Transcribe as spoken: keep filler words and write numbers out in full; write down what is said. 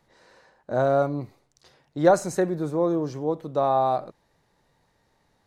Um, ja sam sebi dozvolio u životu da